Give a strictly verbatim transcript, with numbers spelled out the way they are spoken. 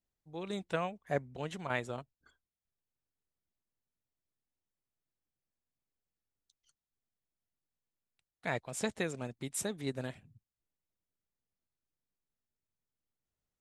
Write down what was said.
Bolo, então, é bom demais, ó. É, com certeza, mano. Pizza é vida, né?